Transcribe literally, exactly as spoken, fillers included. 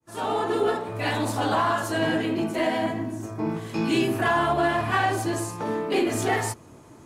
Zo doen we, krijg ons glazen in die tent. Die vrouwenhuisjes binnen slechts